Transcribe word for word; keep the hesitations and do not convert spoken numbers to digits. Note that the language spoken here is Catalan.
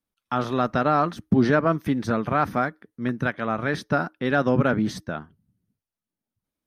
Els laterals pujaven fins al ràfec mentre que la resta era d'obra vista.